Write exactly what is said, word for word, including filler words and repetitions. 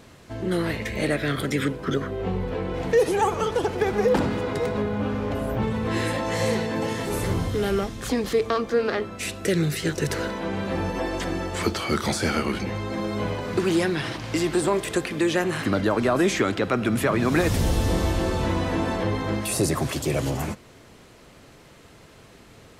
Non, elle avait un rendez-vous de boulot. Il a mort d'un bébé. Maman, tu me fais un peu mal. Je suis tellement fière de toi. Votre cancer est revenu. William, j'ai besoin que tu t'occupes de Jeanne. Tu m'as bien regardé, je suis incapable de me faire une omelette. Tu sais, c'est compliqué l'amour.